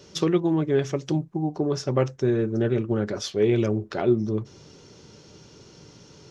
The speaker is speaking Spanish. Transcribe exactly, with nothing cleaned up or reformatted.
Solo como que me falta un poco como esa parte de tener alguna cazuela, un caldo.